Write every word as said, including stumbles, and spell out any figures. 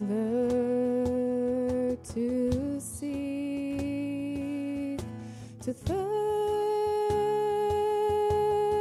to seek, to thirst.